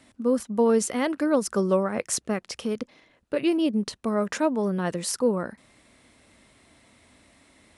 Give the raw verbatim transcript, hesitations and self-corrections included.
Both boys and girls galore, I expect, kid, but you needn't borrow trouble in either score.